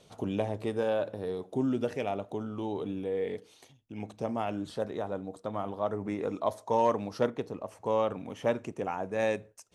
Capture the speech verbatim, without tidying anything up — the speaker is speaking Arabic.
كلها كده، آه، كله داخل على كله. ال- المجتمع الشرقي على المجتمع الغربي، الأفكار، مشاركة الأفكار، مشاركة العادات.